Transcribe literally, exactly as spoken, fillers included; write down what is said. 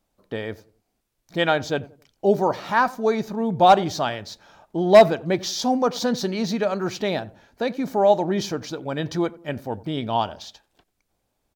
Dave. K nine said, over halfway through Body Science. Love it. Makes so much sense and easy to understand. Thank you for all the research that went into it and for being honest.